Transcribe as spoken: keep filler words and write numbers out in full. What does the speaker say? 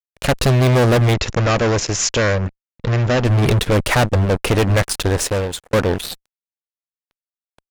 Captain Nemo led me to the Nautilus's stern and invited me into a cabin located next to the sailors' quarters.